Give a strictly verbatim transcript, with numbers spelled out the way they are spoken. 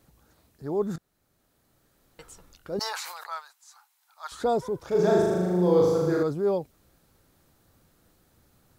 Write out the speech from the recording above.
И вот конечно, нравится. А сейчас вот хозяйство немного себе развел.